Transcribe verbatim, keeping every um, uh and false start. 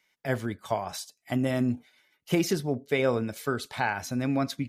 every cost. And then cases will fail in the first pass. And then once we